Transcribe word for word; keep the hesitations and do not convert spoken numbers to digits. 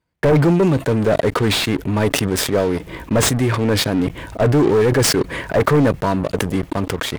ꯀꯩꯒꯨꯝꯕ ꯃꯇꯝꯗ ꯑꯩꯈꯣꯏꯁꯤ ꯃꯥꯏꯊꯤꯕꯁꯨ ꯌꯥꯎꯏ ꯃꯁꯤꯗꯤ ꯍꯧꯅꯁꯥꯅꯤ ꯑꯗꯨ ꯑꯣꯏꯔꯒꯁꯨ ꯑꯩꯈꯣꯏꯅ ꯄꯥꯝꯕ ꯑꯗꯨꯗꯤ ꯄꯥꯡꯊꯣꯛꯁꯤ